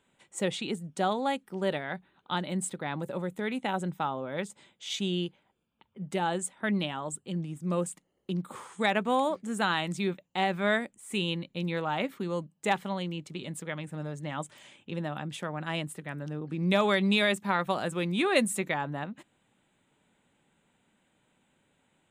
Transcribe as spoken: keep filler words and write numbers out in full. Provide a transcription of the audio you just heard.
So she is dull like glitter on Instagram with over thirty thousand followers. She does her nails in these most incredible designs you've ever seen in your life. We will definitely need to be Instagramming some of those nails, even though I'm sure when I Instagram them, they will be nowhere near as powerful as when you Instagram them.